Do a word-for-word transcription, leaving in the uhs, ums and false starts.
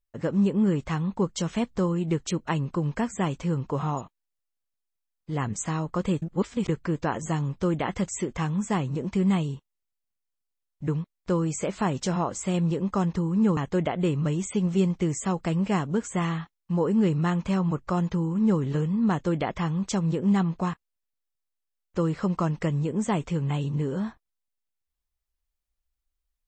gẫm những người thắng cuộc cho phép tôi được chụp ảnh cùng các giải thưởng của họ. Làm sao có thể Woodley được cử tọa rằng tôi đã thật sự thắng giải những thứ này? Đúng, tôi sẽ phải cho họ xem những con thú nhồi mà tôi đã để mấy sinh viên từ sau cánh gà bước ra, mỗi người mang theo một con thú nhồi lớn mà tôi đã thắng trong những năm qua. Tôi không còn cần những giải thưởng này nữa.